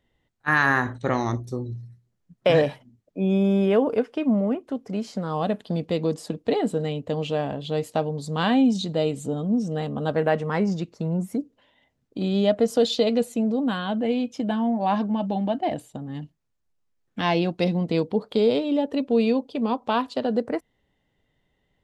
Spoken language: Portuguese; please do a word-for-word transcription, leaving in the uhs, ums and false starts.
Ah, pronto. É. E eu, eu fiquei muito triste na hora, porque me pegou de surpresa, né? Então já, já estávamos mais de dez anos, né? Mas na verdade mais de quinze. E a pessoa chega assim do nada e te dá um, larga uma bomba dessa, né? Aí eu perguntei o porquê e ele atribuiu que a maior parte era depressão.